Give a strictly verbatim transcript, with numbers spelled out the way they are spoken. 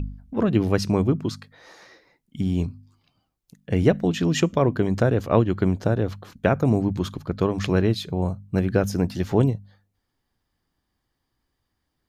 Вроде бы восьмой выпуск. И я получил еще пару комментариев, аудиокомментариев к пятому выпуску, в котором шла речь о навигации на телефоне.